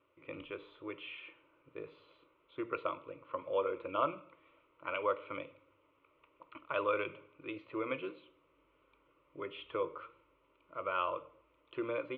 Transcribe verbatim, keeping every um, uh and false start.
you can just switch this super sampling from auto to none, and it worked for me. I loaded these two images, which took about two minutes each.